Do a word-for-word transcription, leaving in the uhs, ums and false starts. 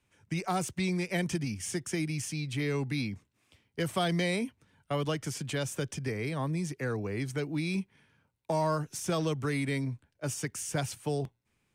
The us being the entity, six eighty C J O B. If I may, I would like to suggest that today on these airwaves that we are celebrating a successful